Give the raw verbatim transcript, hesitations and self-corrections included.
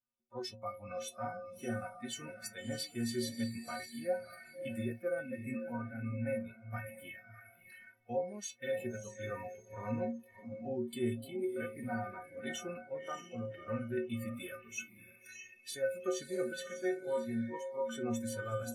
πρόσωπα γνωστά και αναπτύσσουν στενές σχέσεις με την παροικία, ιδιαίτερα με την οργανωμένη παροικία. Όμως έρχεται το πλήρωμα του χρόνου, που και εκείνοι πρέπει να αναχωρήσουν όταν ολοκληρώνεται η θητεία τους. Σε αυτό το σημείο βρίσκεται ο Γενικός Πρόξενος της Ελλάδας